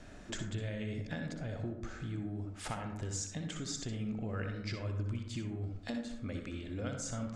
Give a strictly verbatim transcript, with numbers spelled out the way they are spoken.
today, and I hope you find this interesting or enjoy the video and maybe learn something.